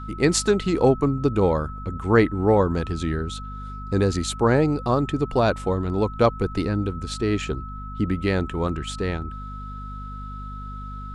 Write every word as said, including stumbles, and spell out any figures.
The instant he opened the door, a great roar met his ears, and as he sprang onto the platform and looked up at the end of the station, he began to understand.